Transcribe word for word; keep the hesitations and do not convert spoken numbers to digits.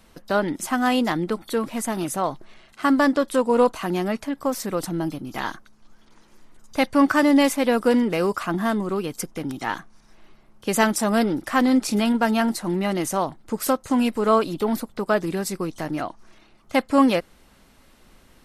던 상하이 남동쪽 해상에서 한반도 쪽으로 방향을 틀 것으로 전망됩니다. 태풍 카눈의 세력은 매우 강함으로 예측됩니다. 기상청은 카눈 진행 방향 정면에서 북서풍이 불어 이동 속도가 느려지고 있다며 태풍 예